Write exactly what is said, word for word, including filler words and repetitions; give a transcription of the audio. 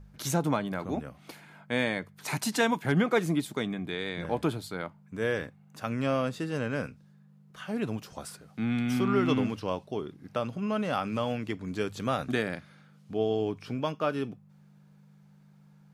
기사도 많이 나고. 그럼요. 예, 자칫 잘못 별명까지 생길 수가 있는데 네. 어떠셨어요? 네, 작년 시즌에는 타율이 너무 좋았어요. 음. 출루율도 너무 좋았고 일단 홈런이 안 나온 게 문제였지만 네. 뭐 중반까지